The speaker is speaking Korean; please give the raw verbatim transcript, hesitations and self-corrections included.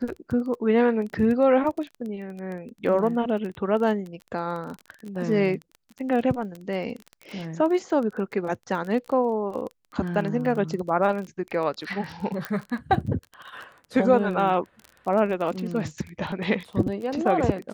그, 그거, 왜냐면은 그거를 하고 싶은 이유는 여러 네. 나라를 돌아다니니까 사실 네. 생각을 해봤는데 네. 서비스업이 그렇게 맞지 않을 것 같다는 아. 생각을 지금 말하면서 느껴가지고 그거는 저는, 아 말하려다가 음, 취소했습니다. 네. 저는 옛날에